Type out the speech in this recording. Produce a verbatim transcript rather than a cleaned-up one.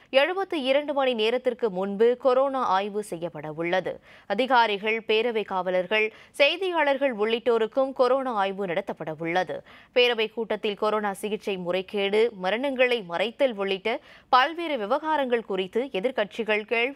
எழுபத்தி இரண்டு மணி நேரத்திற்கு முன்பு கொரோனா ஆய்வு செய்யப்பட உள்ளது. அதிகாரிகள், பேரவை காவலர்கள், செய்தியாளர்கள் உள்ளிட்டோருக்கும் கொரோனா ஆய்வு நடத்தப்பட உள்ளது. பேரவை கூட்டத்தில் கொரோனா சிகிச்சை முறைகேடு, மரணங்களை மறைத்தல் உள்ளிட்ட பல்வேறு விவகாரங்கள் குறித்து எதிர்க்கட்சிகள் கேள்வி